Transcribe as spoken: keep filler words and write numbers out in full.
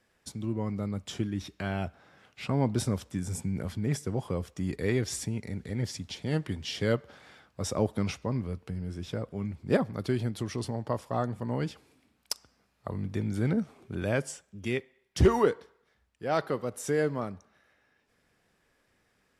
drüber und dann natürlich äh, schauen wir ein bisschen auf, dieses, auf nächste Woche, auf die A F C und N F C Championship, was auch ganz spannend wird, bin ich mir sicher. Und ja, natürlich zum Schluss noch ein paar Fragen von euch. Aber mit dem Sinne, let's get to it. Jakob, erzähl, Mann.